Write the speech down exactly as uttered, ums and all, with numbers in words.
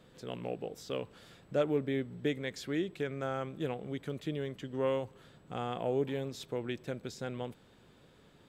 on mobile. So that will be big next week, and um, you know, we're continuing to grow uh, our audience, probably ten percent month.